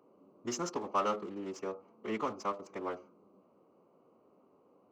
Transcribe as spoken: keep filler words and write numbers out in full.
Business took her father to Indonesia, where he got himself a second wife.